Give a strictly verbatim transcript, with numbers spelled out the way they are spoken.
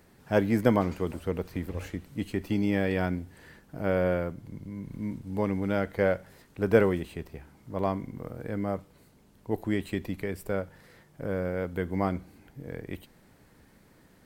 هەرگیز نەمانوتەوە دکتۆر لەتیف ڕەشید یەکێتی نییە یان بۆ نمونە کە لە دەرەوە یەکێتیە بەڵام ئێمە وەکو یەکێتی کە ئێستا بێگومان